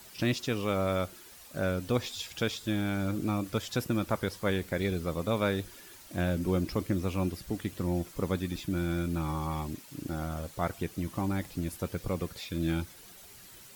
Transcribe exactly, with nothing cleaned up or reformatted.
Szczęście, że dość wcześnie, na dość wczesnym etapie swojej kariery zawodowej byłem członkiem zarządu spółki, którą wprowadziliśmy na parkiet New Connect i niestety produkt się nie,